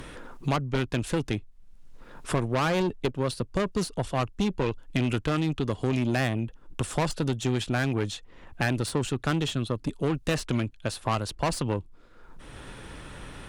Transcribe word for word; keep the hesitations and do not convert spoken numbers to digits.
mud-built and filthy. For while it was the purpose of our people in returning to the Holy Land to foster the Jewish language and the social conditions of the Old Testament as far as possible,